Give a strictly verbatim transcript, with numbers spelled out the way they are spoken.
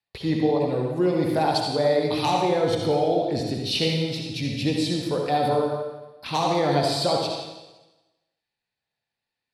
people in a really fast way. Javier's goal is to change jiu-jitsu forever. Javier has such